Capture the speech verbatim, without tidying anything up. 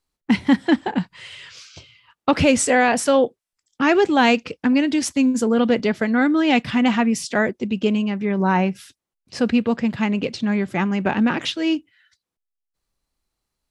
Okay, Sarah. So I would like, I'm going to do things a little bit different. Normally, I kind of have you start the beginning of your life so people can kind of get to know your family, but I'm actually